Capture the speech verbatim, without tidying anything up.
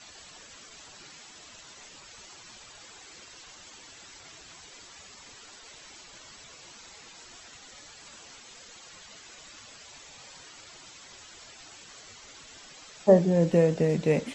对对对对对，